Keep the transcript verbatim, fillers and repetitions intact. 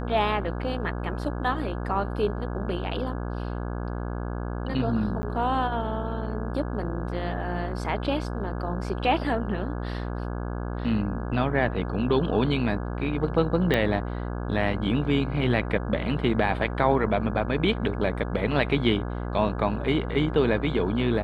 ra được cái mặt cảm xúc đó thì coi phim nó cũng bị gãy lắm. Nó cũng Ừm. không có uh, giúp mình uh, xả stress mà còn stress hơn nữa. Ừm, nói ra thì cũng đúng. Ủa nhưng mà cái vấn vấn vấn đề là là diễn viên hay là kịch bản thì bà phải câu rồi bà mà bà mới biết được là kịch bản là cái gì. Còn còn ý ý tôi là ví dụ như là